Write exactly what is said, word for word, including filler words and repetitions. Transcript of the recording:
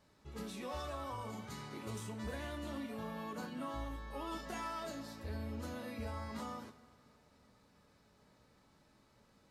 Pues lloro y los hombres no lloran, no. Otra vez él me llama.